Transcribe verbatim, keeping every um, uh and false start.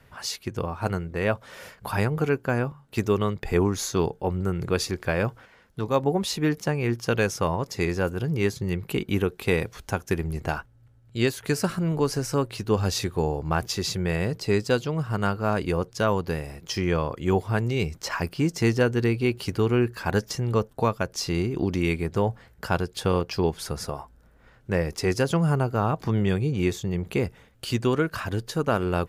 하시기도 하는데요. 과연 그럴까요? 기도는 배울 수 없는 것일까요? 누가복음 십일 장 일 절에서 제자들은 예수님께 이렇게 부탁드립니다. 예수께서 한 곳에서 기도하시고 마치심에 제자 중 하나가 여짜오되 주여 요한이 자기 제자들에게 기도를 가르친 것과 같이 우리에게도 가르쳐 주옵소서. 네, 제자 중 하나가 분명히 예수님께 기도를 가르쳐 달라고